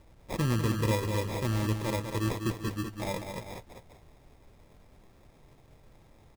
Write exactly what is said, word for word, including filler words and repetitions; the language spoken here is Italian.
Sono del browser sono le caratteristiche di Firefox.